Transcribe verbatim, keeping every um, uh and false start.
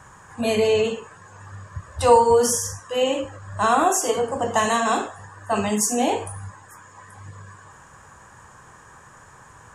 मेरे टोज पे, हाँ सेवक को बताना हाँ कमेंट्स में।